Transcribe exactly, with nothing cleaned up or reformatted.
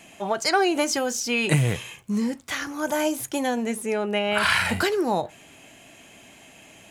もちろんいいでしょうし、ええ、ぬたも大好きなんですよね。はい、他にも